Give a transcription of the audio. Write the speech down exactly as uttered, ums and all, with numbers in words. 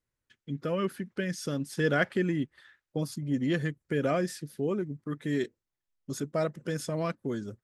Então eu fico pensando, será que ele conseguiria recuperar esse fôlego? Porque você para para pensar uma coisa.